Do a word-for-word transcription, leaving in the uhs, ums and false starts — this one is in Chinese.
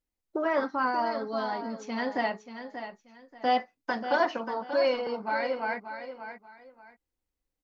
户外的话，我以前在在本科的时候会玩一玩